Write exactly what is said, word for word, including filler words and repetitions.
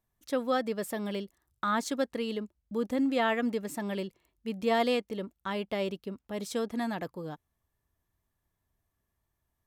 ചൊവ്വാ ദിവസങ്ങളിൽ ആശുപത്രിയിലും ബുധൻ വ്യാഴം ദിവസങ്ങളിൽ വിദ്യാലയത്തിലും ആയിട്ടായിരിക്കും പരിശോധന നടക്കുക